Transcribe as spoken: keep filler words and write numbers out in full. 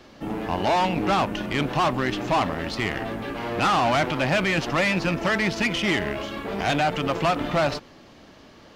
A long drought impoverished farmers here. Now, after the heaviest rains in thirty-six years, and after the flood crest